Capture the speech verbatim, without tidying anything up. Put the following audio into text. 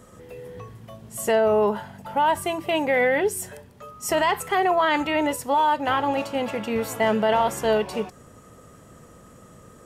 So crossing fingers. So that's kind of why I'm doing this vlog, not only to introduce them, but also to